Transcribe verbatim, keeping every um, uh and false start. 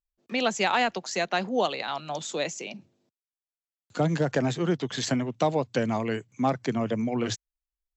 millaisia ajatuksia tai huolia on noussut esiin? Kaiken kaikkiaan näissä yrityksissä niin kuin tavoitteena oli markkinoiden mullistaminen